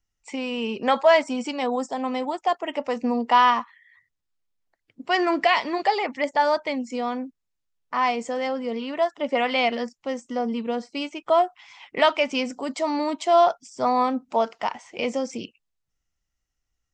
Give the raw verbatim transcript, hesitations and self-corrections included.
Sí, no puedo decir si me gusta o no me gusta porque, pues, nunca pues, nunca nunca le he prestado atención a eso de audiolibros, prefiero leerlos, pues, los libros físicos. Lo que sí escucho mucho son podcasts, eso sí.